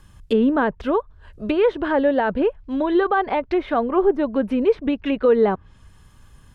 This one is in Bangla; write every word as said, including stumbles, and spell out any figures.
এইমাত্র বেশ ভালো লাভে মূল্যবান একটা সংগ্রহযোগ্য জিনিস বিক্রি করলাম।